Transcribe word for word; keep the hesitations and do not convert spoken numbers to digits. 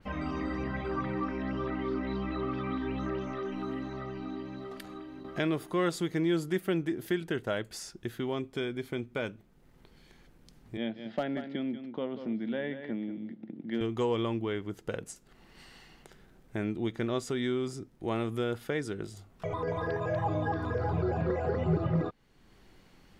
And of course we can use different di filter types if we want a different pad. Yeah, yeah. Finely tuned chorus and delay can go, go a long way with pads. And we can also use one of the phasers.